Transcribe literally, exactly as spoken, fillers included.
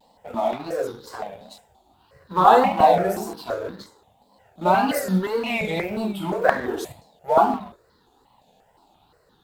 Mind is a challenge. Why mind is a challenge? Mind is mainly giving you two barriers. One,